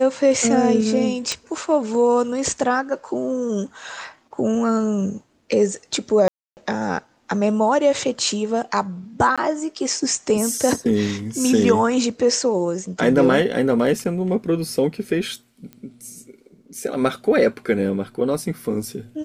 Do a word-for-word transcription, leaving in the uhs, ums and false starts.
Eu falei assim, ai, ai gente, por favor, não estraga com, com a, tipo, a, a, a memória afetiva, a base que sustenta sim, milhões sim. de pessoas. Entendeu? Ainda mais, ainda mais sendo uma produção que fez, sei lá, marcou época, né? Marcou a nossa infância.